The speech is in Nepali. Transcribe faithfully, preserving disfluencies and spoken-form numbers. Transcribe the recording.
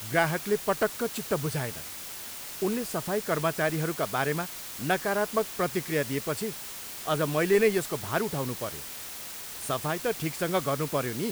ग्राहकले पटक्क चित्त बुझाएनन्। उनले सफाई कर्मचारीहरूका बारेमा नकारात्मक प्रतिक्रिया दिएपछि अझ मैले नै यसको भार उठाउनु पर्यो। सफाई त ठिकसँग गर्नु पर्यो नि।